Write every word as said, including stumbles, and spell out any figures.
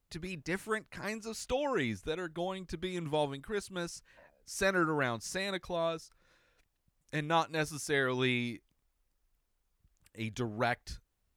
to be different kinds of stories that are going to be involving Christmas, centered around Santa Claus, and not necessarily a direct